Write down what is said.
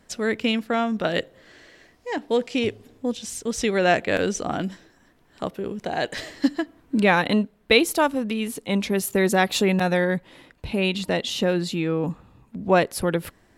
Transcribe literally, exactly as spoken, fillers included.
that's where it came from. But yeah, we'll keep, we'll just, we'll see where that goes on helping with that. Yeah. And based off of these interests, there's actually another page that shows you what sort of